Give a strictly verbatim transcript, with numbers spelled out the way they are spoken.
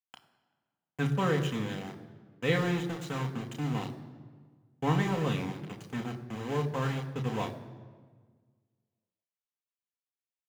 Encouraging them, they arrange themselves in two lines, forming a lane that extended from the lower party to the left.